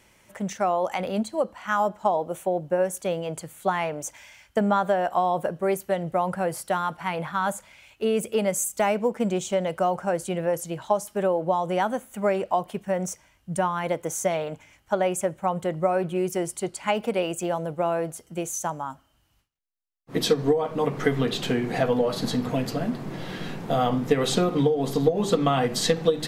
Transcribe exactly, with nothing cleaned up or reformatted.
control and into a power pole before bursting into flames. The mother of Brisbane Broncos star Payne Haas is in a stable condition at Gold Coast University Hospital, while the other three occupants died at the scene. Police have prompted road users to take it easy on the roads this summer. It's a right, not a privilege, to have a licence in Queensland. Um, there are certain laws. The laws are made simply to